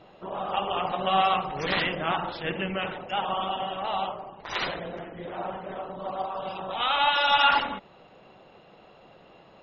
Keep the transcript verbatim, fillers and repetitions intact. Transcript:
الله الله وين احسن مختار